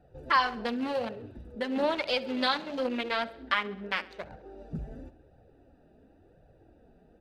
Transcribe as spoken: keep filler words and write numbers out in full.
Have the moon. The moon is non-luminous and natural.